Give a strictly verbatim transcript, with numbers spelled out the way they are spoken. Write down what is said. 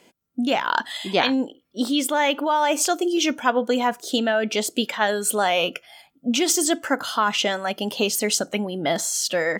Yeah. Yeah. And he's like, well, I still think you should probably have chemo just because, like, just as a precaution, like, in case there's something we missed or